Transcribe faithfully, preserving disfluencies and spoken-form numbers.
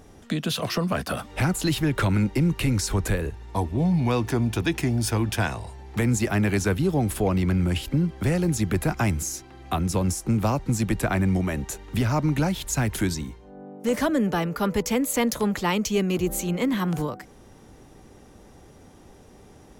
geht es auch schon weiter. Herzlich willkommen im King's Hotel. A warm welcome to the King's Hotel. Wenn Sie eine Reservierung vornehmen möchten, wählen Sie bitte eins. Ansonsten warten Sie bitte einen Moment. Wir haben gleich Zeit für Sie. Willkommen beim Kompetenzzentrum Kleintiermedizin in Hamburg.